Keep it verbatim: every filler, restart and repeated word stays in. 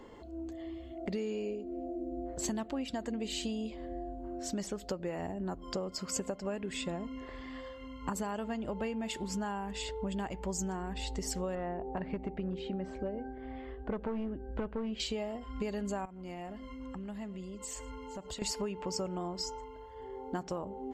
kdy se napojíš na ten vyšší smysl v tobě, na to, co chce ta tvoje duše, a zároveň obejmeš, uznáš, možná i poznáš ty svoje archetypy nižší mysli, propojí, propojíš je v jeden záměr a mnohem víc zapřeš svoji pozornost na to,